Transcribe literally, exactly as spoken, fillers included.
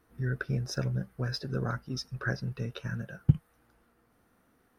European settlement west of the Rockies in present-day Canada.